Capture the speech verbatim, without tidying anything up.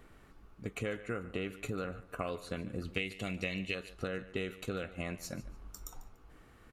The character of Dave Killer Carlson is based on then Jets player Dave Killer Hansen.